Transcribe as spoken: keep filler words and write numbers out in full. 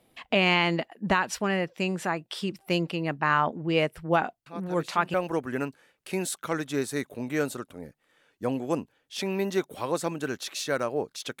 And that's one of the things I keep thinking about with what we're talking about. 심장부로 불리는 킹스 컬리지에서의 공개 연설을 통해 영국은 식민지 과거사 문제를 직시하라고 지적했습니다.